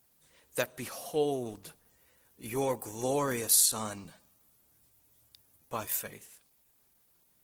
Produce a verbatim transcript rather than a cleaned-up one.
that behold your glorious Son by faith.